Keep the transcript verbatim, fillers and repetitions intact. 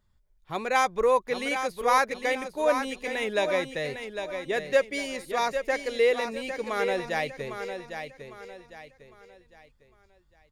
हमरा ब्रोकलीक स्वाद कनिको नीक नहि लगैत अछि यद्यपि ई स्वास्थ्यक लेल नीक मानल जाइत अछि।